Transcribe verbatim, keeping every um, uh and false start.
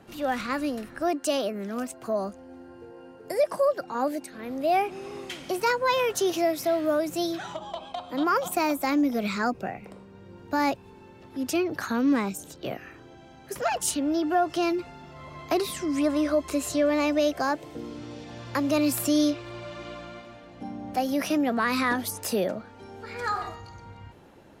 You are having a good day in the North Pole. Is it cold all the time there? Is that why your cheeks are so rosy? My mom says I'm a good helper. But you didn't come last year. Was my chimney broken? I just really hope this year when I wake up, I'm gonna see that you came to my house too.